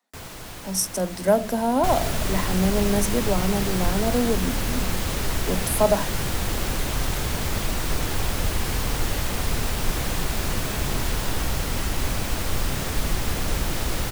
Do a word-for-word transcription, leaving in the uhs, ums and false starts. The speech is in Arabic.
فاستدرجها لحمام المسجد وعمل اللي عمله واتفضح.